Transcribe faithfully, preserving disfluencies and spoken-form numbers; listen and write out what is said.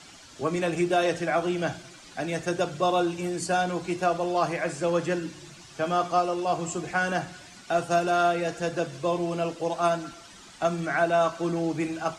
ومن الهداية العظيمة أن يتدبر الإنسان كتاب الله عز وجل، كما قال الله سبحانه: أفلا يتدبرون القرآن أم على قلوب